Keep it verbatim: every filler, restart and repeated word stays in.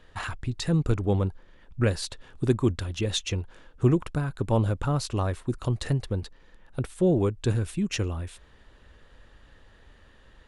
a happy-tempered woman, blessed with a good digestion, who looked back upon her past life with contentment and forward to her future life.